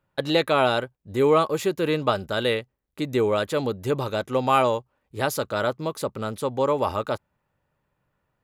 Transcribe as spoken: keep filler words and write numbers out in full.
आदल्या काळार देवळां अशे तरेन बांदताले की देवळाच्या मध्यभागांतलो माळो ह्या सकारात्मक सपनांचो बरो वाहक आसतालो.